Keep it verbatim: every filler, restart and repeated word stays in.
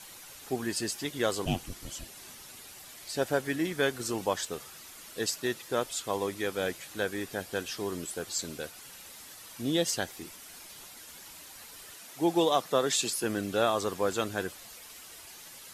Publisistik yazılım, Səfəvilik və qızılbaşlıq, estetika, psixologiya və kütləvi təhtəl şuur müstəvisində. Niyə səhvi? Google axtarış sistemində Azərbaycan hərf